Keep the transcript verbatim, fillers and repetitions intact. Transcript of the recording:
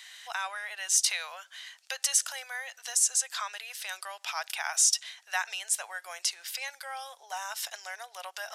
Hour it is too. But disclaimer, this is a comedy fangirl podcast. That means that we're going to fangirl, laugh, and learn a little bit